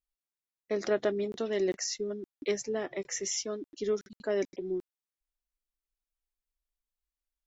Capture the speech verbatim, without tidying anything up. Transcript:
El tratamiento de elección es la excisión quirúrgica del tumor.